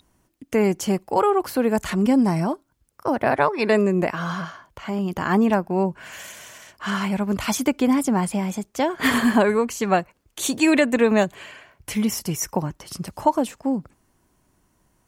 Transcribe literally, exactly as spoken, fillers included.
때 제 꼬르륵 소리가 담겼나요? 꼬르륵 이랬는데 아 다행이다. 아니라고. 아 여러분 다시 듣긴 하지 마세요. 아셨죠? 혹시 막 귀 기울여 들으면 들릴 수도 있을 것 같아. 진짜 커가지고.